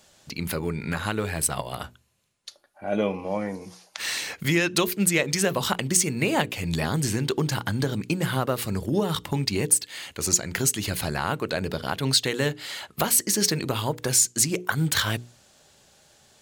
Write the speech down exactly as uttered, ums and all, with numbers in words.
Mit ihm verbunden. Hallo, Herr Sauer. Hallo, moin. Wir durften Sie ja in dieser Woche ein bisschen näher kennenlernen. Sie sind unter anderem Inhaber von Ruach Punkt jetzt. Das ist ein christlicher Verlag und eine Beratungsstelle. Was ist es denn überhaupt, das Sie antreibt,